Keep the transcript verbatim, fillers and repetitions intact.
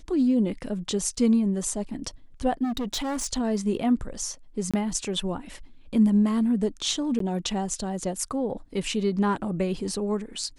A eunuch of Justinian the Second threatened to chastise the empress, his master's wife, in the manner that children are chastised at school if she did not obey his orders.